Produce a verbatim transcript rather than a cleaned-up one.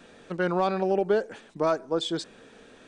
I've been running a little bit, but let's just